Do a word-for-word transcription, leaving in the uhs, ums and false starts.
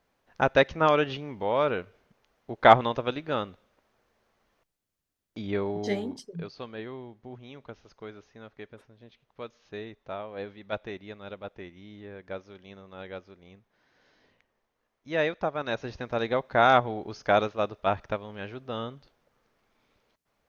Até que na hora de ir embora, o carro não tava ligando. E eu, Gente, eu sou meio burrinho com essas coisas assim, né? Eu fiquei pensando, gente, o que que pode ser e tal. Aí eu vi bateria, não era bateria, gasolina, não era gasolina. E aí eu tava nessa de tentar ligar o carro, os caras lá do parque estavam me ajudando.